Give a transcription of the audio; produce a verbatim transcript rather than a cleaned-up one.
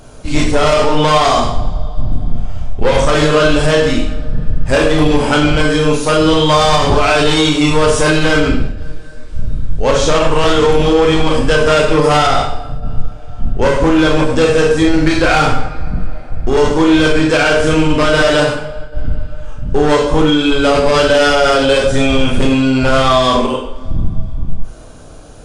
كتاب الله، وخير الهدي هدي محمد صلى الله عليه وسلم، وشر الأمور محدثاتها، وكل محدثة بدعة، وكل بدعة ضلالة، وكل ضلالة في النار.